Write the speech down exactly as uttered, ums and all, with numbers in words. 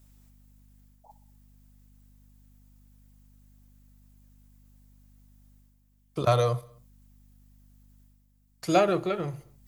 Claro, claro, claro.